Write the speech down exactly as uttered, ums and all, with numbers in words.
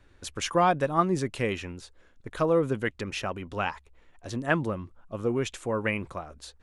It is prescribed that on these occasions the color of the victim shall be black, as an emblem of the wished-for rain clouds.